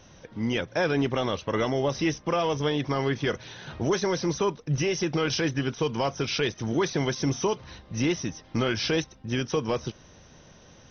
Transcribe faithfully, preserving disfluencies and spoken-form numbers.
Нет, это не про нашу программу. У вас есть право звонить нам в эфир. восемь восемьсот десять ноль шесть девятьсот двадцать шесть. восемь восемьсот десять ноль шесть девятьсот двадцать шесть.